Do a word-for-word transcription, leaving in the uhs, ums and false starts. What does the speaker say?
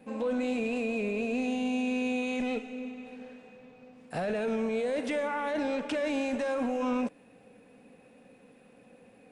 ضليل ألم يجعل كيدهم